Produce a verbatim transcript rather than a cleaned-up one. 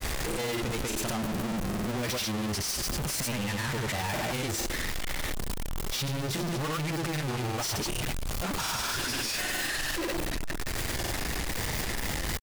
based on where she was staying after that, is she was really, really rusty.